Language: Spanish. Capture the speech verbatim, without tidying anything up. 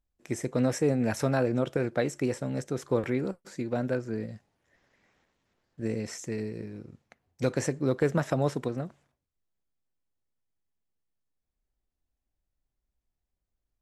que se conoce en la zona del norte del país, que ya son estos corridos y bandas de, de este, lo que se- lo que es más famoso, pues, ¿no?